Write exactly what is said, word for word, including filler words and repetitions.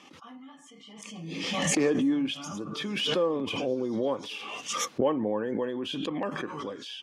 I'm not suggesting you can't. He had used the two stones only once, one morning when he was at the marketplace.